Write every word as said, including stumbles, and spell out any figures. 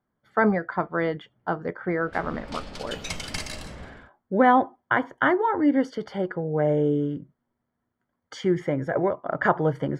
from your coverage of the career government workforce? Well, I, I want readers to take away two things, a couple of things.